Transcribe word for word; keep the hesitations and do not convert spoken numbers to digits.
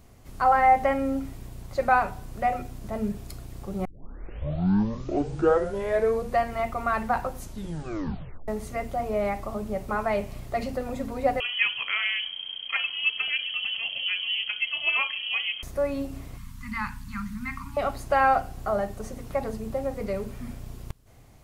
Ale ten třeba den, ten kurně ten jako má dva odstíny. Ten světle je jako hodně tmavý, takže ten můžu použít. Stojí, teda já už vím, jak mě obstál, ale to se teďka dozvíte ve videu.